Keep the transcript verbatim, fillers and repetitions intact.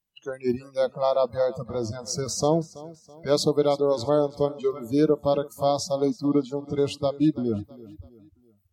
Carneirinho declara aberta a presente sessão. Peço ao vereador Osmar Antônio de Oliveira para que faça a leitura de um trecho da Bíblia.